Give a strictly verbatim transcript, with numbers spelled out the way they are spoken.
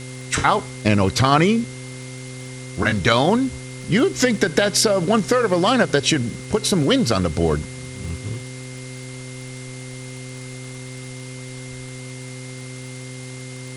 Trout and Ohtani, Rendon. You'd think that that's uh, one-third of a lineup that should put some wins on the board. Mm-hmm.